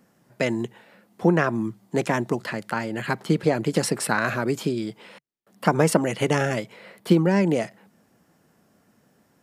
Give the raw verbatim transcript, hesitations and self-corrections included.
เป็นผู้นำในการปลูกถ่ายไตนะครับที่พยายามที่จะศึกษาหาวิธีทำให้สำเร็จให้ได้ทีมแรกเนี่ย